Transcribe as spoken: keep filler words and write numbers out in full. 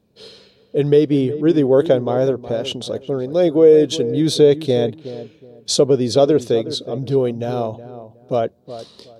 and maybe really work on my other passions like learning language and music and some of these other things I'm doing now. But